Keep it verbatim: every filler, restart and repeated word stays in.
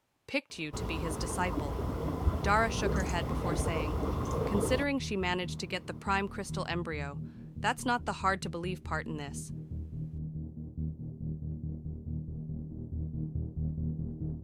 picked you to be his disciple. Dara shook her head before saying, considering she managed to get the prime crystal embryo, that's not the hard-to-believe part in this.